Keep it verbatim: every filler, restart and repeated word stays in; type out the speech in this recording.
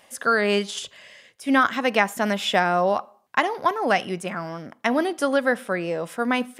discouraged to not have a guest on the show. I don't want to let you down. I want to deliver for you, for my